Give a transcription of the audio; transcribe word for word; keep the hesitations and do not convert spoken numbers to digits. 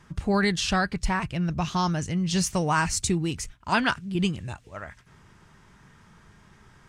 reported shark attack in the Bahamas in just the last two weeks. I'm not getting in that water.